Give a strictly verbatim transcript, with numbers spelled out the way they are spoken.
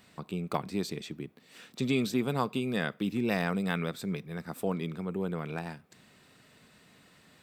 ฮอว์กิงก่อนที่จะเสียชีวิตจริงๆสตีเฟนฮอว์กิงเนี่ยปีที่แล้วในงานเว็บซัมมิตเนี่ยนะครับโฟนอินเข้ามาด้วยในวันแรก